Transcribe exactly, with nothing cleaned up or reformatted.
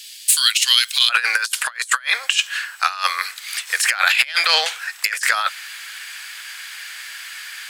for a tripod in this price range. Um, it's got a handle, it's got